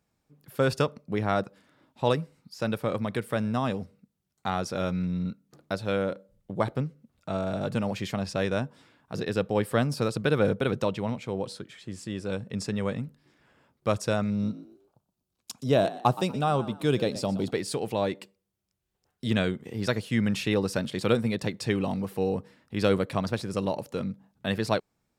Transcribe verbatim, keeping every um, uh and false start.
First up, we had Holly send a photo of my good friend Niall as um as her weapon. Uh, I don't know what she's trying to say there, as it is her boyfriend. So that's a bit of a, a bit of a dodgy one. I'm not sure what she sees uh, insinuating, but um, yeah, I think Niall would be good against zombies, but it's sort of like, you know, he's like a human shield essentially. So I don't think it'd take too long before he's overcome, especially if there's a lot of them. And if it's like